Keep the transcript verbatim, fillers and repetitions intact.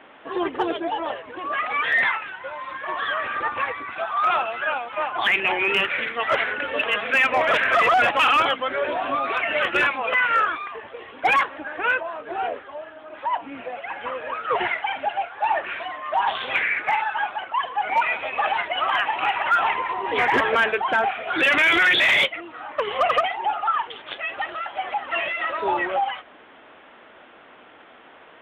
Ay, no, no, no.